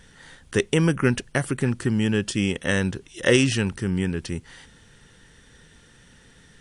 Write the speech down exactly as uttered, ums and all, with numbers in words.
the immigrant African community and Asian community